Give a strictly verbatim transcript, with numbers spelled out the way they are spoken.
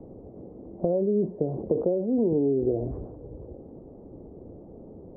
Алиса, покажи мне игры.